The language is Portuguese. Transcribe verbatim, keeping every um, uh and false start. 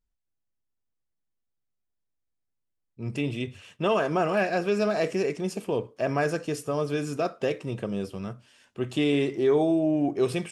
Entendi. Não, é, mano, é, às vezes é, é que, é que nem você falou, é mais a questão, às vezes, da técnica mesmo, né? Porque eu, eu sempre